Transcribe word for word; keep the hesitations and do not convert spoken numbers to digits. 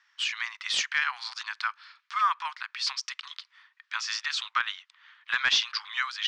humaines étaient supérieures aux ordinateurs, peu importe la puissance technique, eh bien ces idées sont balayées. La machine joue mieux aux échecs.